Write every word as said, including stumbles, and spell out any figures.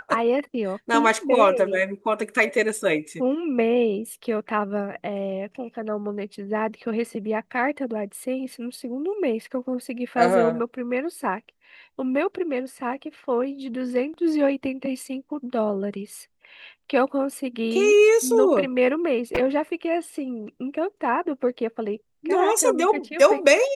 Aí, assim, ó, Não, um mas conta, mês, né? Me conta que tá interessante. um mês que eu tava é, com o canal monetizado, que eu recebi a carta do AdSense, no segundo mês que eu consegui fazer o Aham. meu primeiro saque. O meu primeiro saque foi de duzentos e oitenta e cinco dólares, que eu Que consegui no isso? primeiro mês. Eu já fiquei, assim, encantado, porque eu falei, caraca, eu Nossa, nunca deu, tinha deu feito. bem